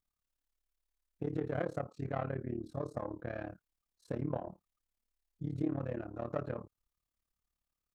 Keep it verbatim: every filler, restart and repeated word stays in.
呢隻就喺十字架裏邊所受嘅死亡，以致我哋能夠得着